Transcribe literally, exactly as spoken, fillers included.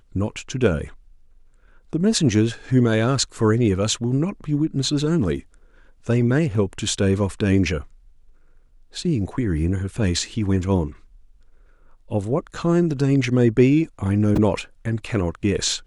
Not today. The messengers who may ask for any of us will not be witnesses only. They may help to stave off danger. Seeing query in her face, he went on. Of what kind the danger may be, I know not, and cannot guess.